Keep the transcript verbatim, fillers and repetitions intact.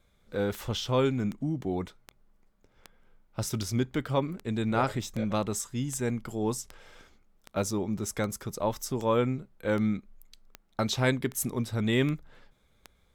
äh, verschollenen U-Boot. Hast du das mitbekommen? In den Nachrichten ja, ja. war das riesengroß. Also um das ganz kurz aufzurollen. Ähm, anscheinend gibt es ein Unternehmen,